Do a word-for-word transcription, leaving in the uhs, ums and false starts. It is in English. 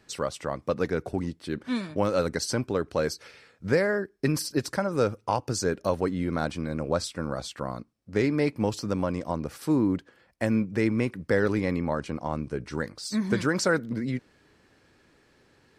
restaurant, but like a 고깃집, mm. one uh, like a simpler place. There, it's kind of the opposite of what you imagine in a Western restaurant. They make most of the money on the food, and they make barely any margin on the drinks. Mm-hmm. The drinks are you.